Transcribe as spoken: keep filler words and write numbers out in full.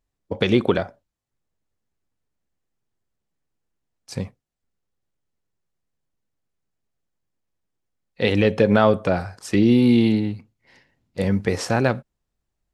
O película, sí. El Eternauta, sí. Empezá la...